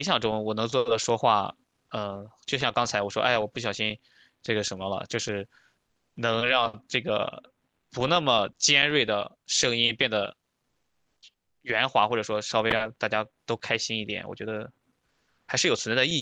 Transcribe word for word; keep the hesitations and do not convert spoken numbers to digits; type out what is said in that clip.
象中我能做的说话，嗯、就像刚才我说，哎呀，我不小心这个什么了，就是能让这个不那么尖锐的声音变得圆滑，或者说稍微让大家都开心一点，我觉得还是有存在的意义。